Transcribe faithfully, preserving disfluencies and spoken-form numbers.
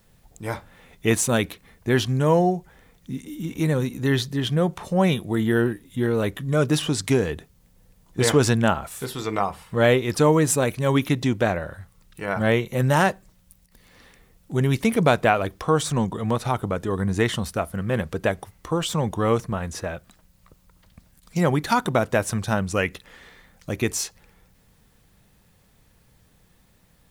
Yeah. It's like there's no, you know, there's there's no point where you're you're like, no, this was good. This yeah. was enough. This was enough. Right? It's always like, no, we could do better. Yeah. Right? And that, when we think about that, like personal, and we'll talk about the organizational stuff in a minute, but that personal growth mindset, you know, we talk about that sometimes like, like it's,